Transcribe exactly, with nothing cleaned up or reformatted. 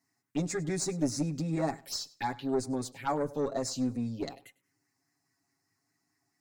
Introducing the Z D X, Acura's most powerful S U V yet.